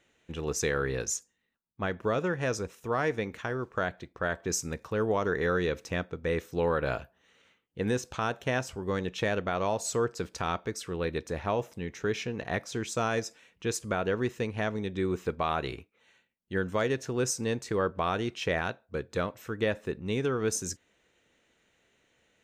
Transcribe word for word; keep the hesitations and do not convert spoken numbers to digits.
Angeles areas. My brother has a thriving chiropractic practice in the Clearwater area of Tampa Bay, Florida. In this podcast, we're going to chat about all sorts of topics related to health, nutrition, exercise, just about everything having to do with the body. You're invited to listen into our body chat, but don't forget that neither of us is